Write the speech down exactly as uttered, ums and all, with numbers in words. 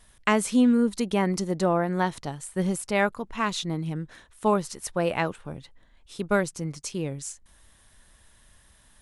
As he moved again to the door and left us, the hysterical passion in him forced its way outward. He burst into tears.